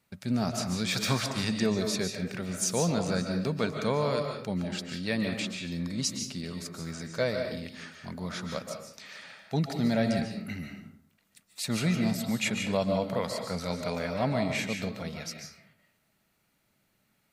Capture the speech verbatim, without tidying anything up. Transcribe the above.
Запинаться. Но за счет того, что я делаю все это импровизационно за один дубль, то помню, что я не учитель лингвистики и русского языка и могу ошибаться. Пункт номер один. Всю жизнь нас мучает главный вопрос, сказал Далай-лама еще до поездки.